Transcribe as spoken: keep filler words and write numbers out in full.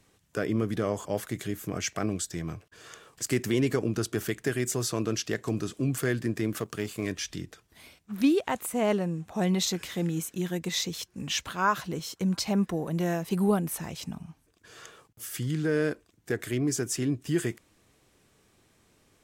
da immer wieder auch aufgegriffen als Spannungsthema. Es geht weniger um das perfekte Rätsel, sondern stärker um das Umfeld, in dem Verbrechen entsteht. Wie erzählen polnische Krimis ihre Geschichten? Sprachlich, im Tempo, in der Figurenzeichnung? Viele der Krimis erzählen direkt